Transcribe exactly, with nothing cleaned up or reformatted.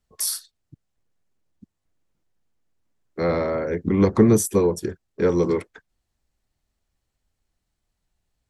آه كنا كنا نتلخبط فيها. يلا دور.